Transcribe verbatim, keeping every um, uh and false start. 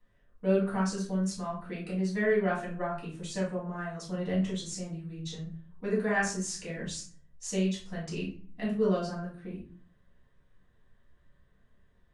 Road crosses one small creek and is very rough and rocky for several miles when it enters a sandy region, where the grass is scarce, sage plenty, and willows on the creek.